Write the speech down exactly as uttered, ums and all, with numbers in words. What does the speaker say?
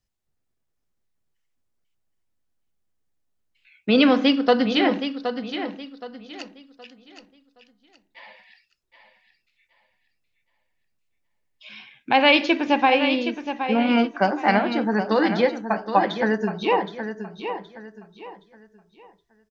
Mínimo cinco todo dia? Mínimo cinco todo dia? Cinco todo dia? Cinco todo dia? Cinco todo dia? Mas aí, tipo, você faz. Aí, tipo, você faz. Não cansa, não? Tipo, fazer todo dia? Pode fazer todo dia? Pode fazer todo dia? Pode fazer todo dia? Pode fazer todo dia? Pode fazer todo dia?